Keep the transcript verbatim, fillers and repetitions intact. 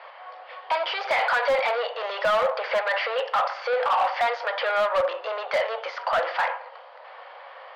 Entries that contain any illegal, defamatory, obscene, or offense material will be immediately disqualified.